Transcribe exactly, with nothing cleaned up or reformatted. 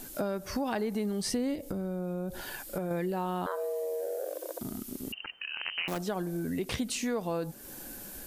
euh, pour aller dénoncer euh, euh, la, on va dire le, l'écriture